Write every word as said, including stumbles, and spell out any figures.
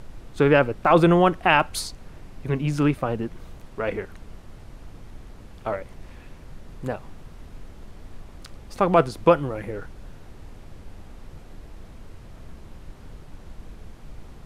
So if you have a thousand and one apps, you can easily find it right here. All right. Now, let's talk about this button right here.